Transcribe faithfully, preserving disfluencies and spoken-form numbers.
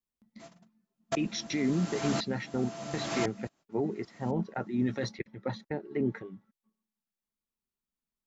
Each June, the International Thespian Festival is held at the University of Nebraska-Lincoln.